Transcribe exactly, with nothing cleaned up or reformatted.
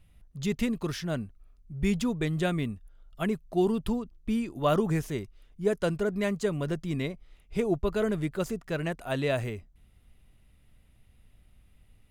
Jithin Krishnan, Biju Benjamin आणि Koruthu P Varughese या तंत्रज्ञांच्या मदतीने हे उपकरण विकसित करण्यात आले आहे.